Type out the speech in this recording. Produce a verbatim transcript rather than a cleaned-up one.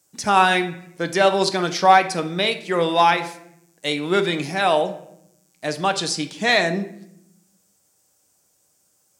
time the devil is going to try to make your life a living hell as much as he can,